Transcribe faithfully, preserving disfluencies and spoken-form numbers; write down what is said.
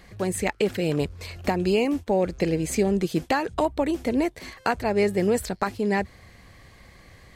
frecuencia F M, también por televisión digital o por internet a través de nuestra página